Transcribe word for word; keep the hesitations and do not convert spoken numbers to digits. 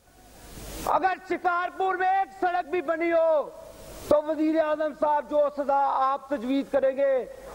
अगर शिकारपुर में एक सड़क भी बनी हो तो वजीर आजम साहब जो सजा आप तजवीज करेंगे